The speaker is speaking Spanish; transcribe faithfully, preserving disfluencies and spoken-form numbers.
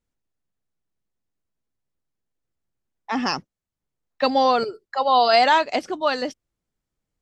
Ajá. Como, como era, es como el